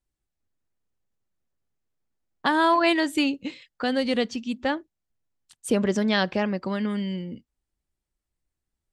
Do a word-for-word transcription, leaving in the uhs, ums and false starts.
Ah, bueno, sí. Cuando yo era chiquita, siempre soñaba quedarme como en un,